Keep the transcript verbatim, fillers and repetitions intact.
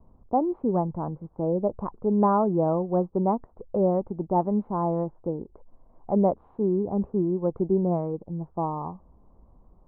Then she went on to say that Captain Malyoe was the next heir to the Devonshire estate, and that she and he were to be married in the fall.